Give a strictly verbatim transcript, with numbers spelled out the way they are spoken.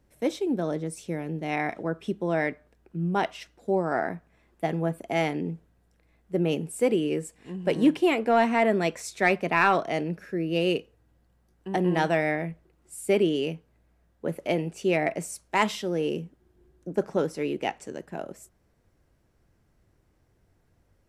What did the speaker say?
fishing villages here and there where people are much poorer than within the main cities, mm-hmm. but you can't go ahead and like strike it out and create mm-hmm. another city within Tyr, especially the closer you get to the coast.